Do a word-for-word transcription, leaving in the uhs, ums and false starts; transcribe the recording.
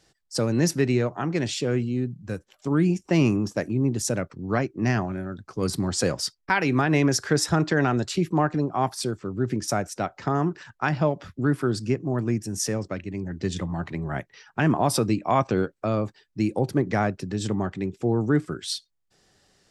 So in this video, I'm going to show you the three things that you need to set up right now in order to close more sales. Howdy, my name is Chris Hunter, and I'm the Chief Marketing Officer for roofing sites dot com. I help roofers get more leads and sales by getting their digital marketing right. I am also the author of The Ultimate Guide to Digital Marketing for Roofers.